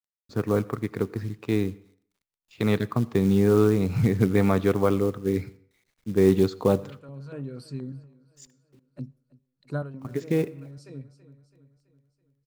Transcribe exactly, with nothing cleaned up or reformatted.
Hacerlo a él porque creo que es el que genera contenido de, de mayor valor de, de ellos De cuatro. todos ellos, sí. En- Claro, yo me Porque es sé, yo que me sé.